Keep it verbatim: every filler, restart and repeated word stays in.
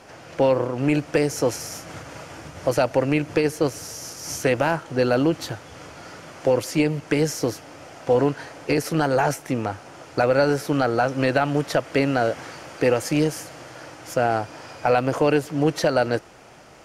por mil pesos, o sea, por mil pesos se va de la lucha, por cien pesos, por un... Es una lástima, la verdad es una lástima, me da mucha pena, pero así es. O sea, a lo mejor es mucha la necesidad.